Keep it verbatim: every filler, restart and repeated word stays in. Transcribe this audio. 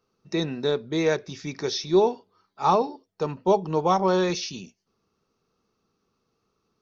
L'intent de beatificació al tampoc no va reeixir.